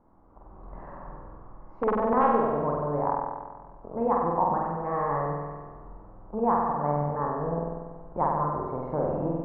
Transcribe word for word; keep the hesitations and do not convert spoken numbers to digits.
ชีวิตมันน่าเบื่อหมดเลยอะไม่อยากลุกออกมาทำงานไม่อยากทำอะไรทั้งนั้นอยากนอนอยู่เฉยๆ